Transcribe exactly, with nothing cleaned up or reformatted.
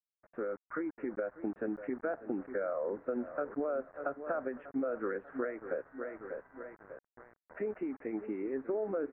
to prepubescent and pubescent girls, and at worst, a savage, murderous rapist. Pinky Pinky is almost